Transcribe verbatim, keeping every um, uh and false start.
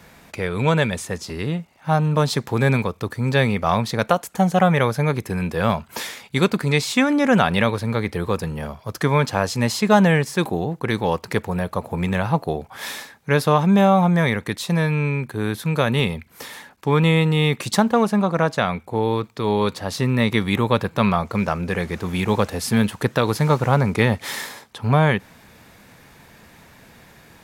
이렇게 응원의 메시지 한 번씩 보내는 것도 굉장히 마음씨가 따뜻한 사람이라고 생각이 드는데요. 이것도 굉장히 쉬운 일은 아니라고 생각이 들거든요. 어떻게 보면 자신의 시간을 쓰고 그리고 어떻게 보낼까 고민을 하고 그래서 한 명 한 명 이렇게 치는 그 순간이 본인이 귀찮다고 생각을 하지 않고 또 자신에게 위로가 됐던 만큼 남들에게도 위로가 됐으면 좋겠다고 생각을 하는 게 정말